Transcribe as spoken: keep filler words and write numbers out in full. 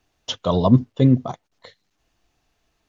galumphing back.